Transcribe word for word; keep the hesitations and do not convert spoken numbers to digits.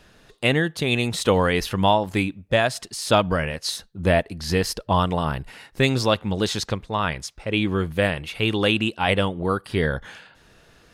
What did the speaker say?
Entertaining stories from all of the best subreddits that exist online. Things like malicious compliance, petty revenge, hey lady, I don't work here.